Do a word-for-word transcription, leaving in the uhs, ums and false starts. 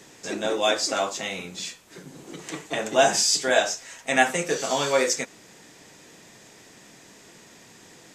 and no lifestyle change and less stress. And I think that the only way it's going to